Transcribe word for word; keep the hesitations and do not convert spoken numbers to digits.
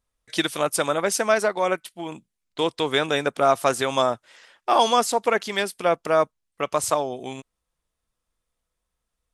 Aqui no final de semana vai ser mais agora, tipo, tô, tô vendo ainda pra fazer uma. Ah, uma só por aqui mesmo pra, pra, pra passar o,